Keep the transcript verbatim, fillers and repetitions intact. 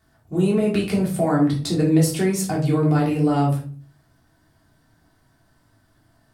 we may be conformed to the mysteries of your mighty love.